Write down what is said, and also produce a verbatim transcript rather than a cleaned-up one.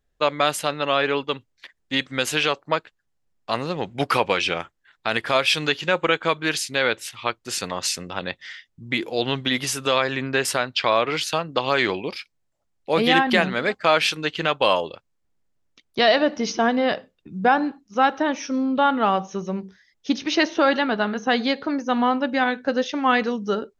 "Lan ben senden ayrıldım" deyip mesaj atmak, anladın mı? Bu kabaca. Hani karşındakine bırakabilirsin. Evet, haklısın aslında. Hani bir onun bilgisi dahilinde sen çağırırsan daha iyi olur. E O gelip yani. gelmemek karşındakine bağlı. Ya evet, işte hani ben zaten şundan rahatsızım. Hiçbir şey söylemeden mesela yakın bir zamanda bir arkadaşım ayrıldı.